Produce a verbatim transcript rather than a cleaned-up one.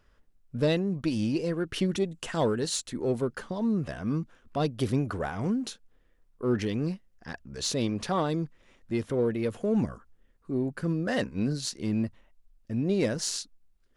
then be a reputed cowardice to overcome them by giving ground, urging, at the same time, the authority of Homer, who commends in Aeneas